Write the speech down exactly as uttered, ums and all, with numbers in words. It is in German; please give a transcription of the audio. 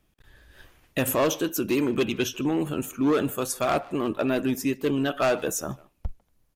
Er forschte zudem über die Bestimmung von Fluor in Phosphaten und analysierte Mineralwässer.